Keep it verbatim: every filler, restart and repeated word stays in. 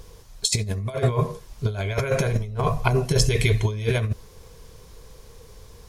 Sin embargo, la guerra terminó antes de que pudieran